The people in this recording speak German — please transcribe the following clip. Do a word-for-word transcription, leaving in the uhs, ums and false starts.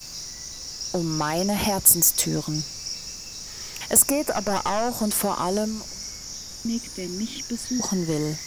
um meine Herzenstüren. Es geht aber auch und vor allem um den mich besuchen will.